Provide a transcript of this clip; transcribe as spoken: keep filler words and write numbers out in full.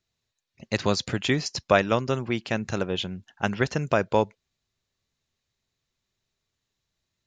It was produced by London Weekend Television and written by Bob